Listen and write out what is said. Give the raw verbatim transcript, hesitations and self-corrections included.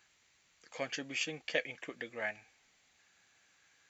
the contribution cap include the grant